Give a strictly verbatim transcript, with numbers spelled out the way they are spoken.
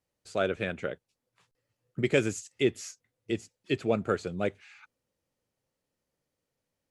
sleight of hand trick, because it's it's it's it's one person. Like